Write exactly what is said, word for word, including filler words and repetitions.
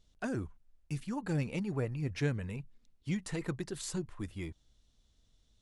Oh, if you're going anywhere near Germany, you take a bit of soap with you.